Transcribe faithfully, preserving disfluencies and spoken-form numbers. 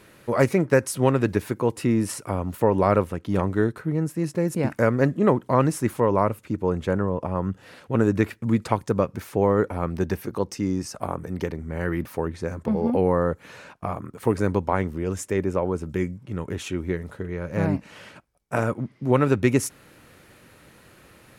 Well, I think that's one of the difficulties um, for a lot of like younger Koreans these days. Yeah. Um, and, you know, honestly, for a lot of people in general, um, one of the, di- we talked about before, um, the difficulties um, in getting married, for example, mm-hmm. or, um, for example, buying real estate is always a big, you know, issue here in Korea. And right. uh, one of the biggest